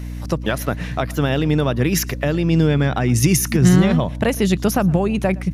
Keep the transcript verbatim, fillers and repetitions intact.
To, jasné. Ak chceme eliminovať risk, eliminujeme aj zisk z mm, neho. Presne, že kto sa bojí, tak